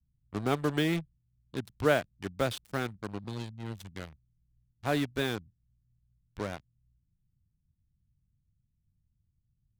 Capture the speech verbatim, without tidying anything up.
Remember me? It's Brett, your best friend from a million years ago. How you been, Brett?